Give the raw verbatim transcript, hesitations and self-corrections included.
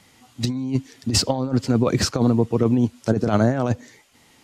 dní Dishonored nebo X COM nebo podobný, tady teda ne, ale